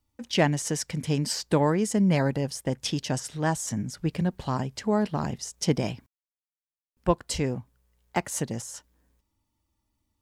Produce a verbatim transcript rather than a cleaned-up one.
of Genesis contains stories and narratives that teach us lessons we can apply to our lives today. Book two, Exodus.